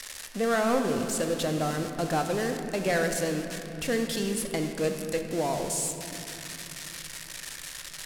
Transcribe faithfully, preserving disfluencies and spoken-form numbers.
There are only, said the gendarme, a governor, a garrison, turnkeys, and good thick walls.